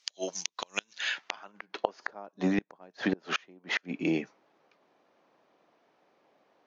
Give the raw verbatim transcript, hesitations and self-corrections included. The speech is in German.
Proben begonnen, behandelt Oskar Lilli bereits wieder so schäbig wie eh.